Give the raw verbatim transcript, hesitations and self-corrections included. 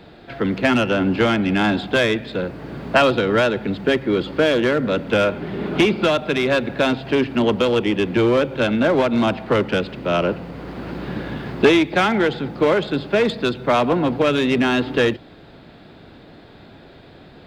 From Canada and joined the United States. Uh, that was a rather conspicuous failure, but uh, he thought that he had the constitutional ability to do it, and there wasn't much protest about it. The Congress, of course, has faced this problem of whether the United States